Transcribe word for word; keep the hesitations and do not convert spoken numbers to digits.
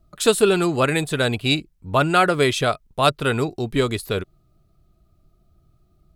రాక్షసులను వర్ణించడానికి బన్నాడ వేష పాత్రను ఉపయోగిస్తారు.